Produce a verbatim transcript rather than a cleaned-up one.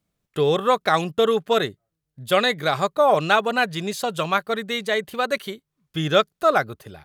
ଷ୍ଟୋରର counter ଉପରେ ଜଣେ ଗ୍ରାହକ ଅନାବନା ଜିନିଷ ଜମା କରିଦେଇ ଯାଇଥିବା ଦେଖି ବିରକ୍ତ ଲାଗୁଥିଲା।